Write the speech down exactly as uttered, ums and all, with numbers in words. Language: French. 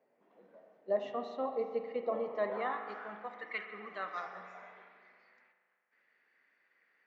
La chanson est écrite en italien et comporte quelques mots d'arabe.